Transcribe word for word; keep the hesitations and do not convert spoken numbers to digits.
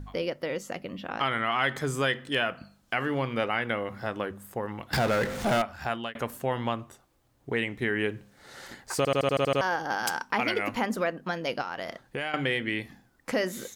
they get their second shot. I don't know. I because like yeah, everyone that I know had like four had a uh, had like a four month waiting period. So uh, I, I think it know. depends where when they got it. Yeah, maybe. Because